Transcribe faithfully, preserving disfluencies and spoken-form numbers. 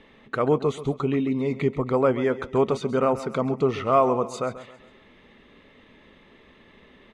Кого-то стукали линейкой по голове, кто-то собирался кому-то жаловаться.